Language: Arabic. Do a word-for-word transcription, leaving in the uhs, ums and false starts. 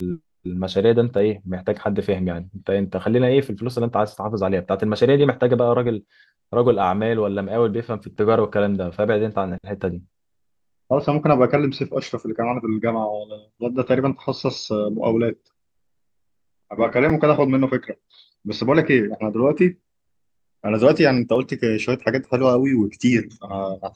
المشاريع ده انت ايه محتاج حد فاهم يعني. انت انت خلينا ايه في الفلوس اللي انت عايز تحافظ عليها بتاعت المشاريع دي، محتاجه بقى راجل رجل اعمال ولا مقاول بيفهم في التجاره والكلام ده، فابعد انت عن الحته دي. خلاص أنا ممكن ابقى اكلم سيف اشرف اللي كان معانا في الجامعه، الواد ده تقريبا تخصص آه، مقاولات. ابقى اكلمه كده اخد منه فكره. بس بقول لك ايه، احنا دلوقتي انا دلوقتي يعني انت قلت ك- شويه حاجات حلوه قوي وكتير، انا